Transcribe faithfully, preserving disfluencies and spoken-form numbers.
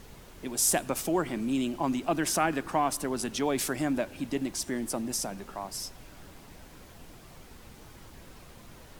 It was set before him, meaning on the other side of the cross, there was a joy for him that he didn't experience on this side of the cross.